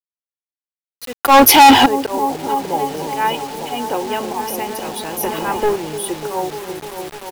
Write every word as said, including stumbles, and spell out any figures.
雪糕車去到黑毛湖街，聽到音樂聲就想食蝦煲軟雪糕。